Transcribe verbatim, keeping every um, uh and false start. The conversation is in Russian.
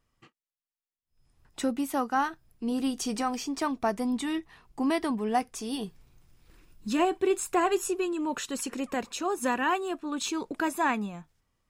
조비서가 미리 지정 신청받은 줄 꿈에도 몰랐지. Я и представить себе не мог, что секретарь Чо заранее получил указание.